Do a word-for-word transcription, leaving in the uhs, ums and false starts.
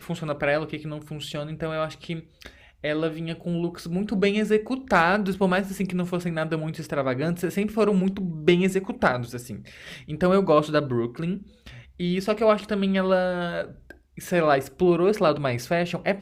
funciona pra ela, o que que não funciona. Então eu acho que ela vinha com looks muito bem executados, por mais assim que não fossem nada muito extravagantes, sempre foram muito bem executados, assim. Então eu gosto da Brooklyn. E só que eu acho que também ela, sei lá, explorou esse lado mais fashion. É